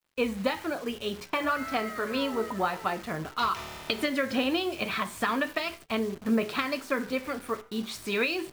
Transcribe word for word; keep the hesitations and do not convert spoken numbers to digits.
is definitely a ten on ten for me with Wi-Fi turned off. It's entertaining, it has sound effects, and the mechanics are different for each series.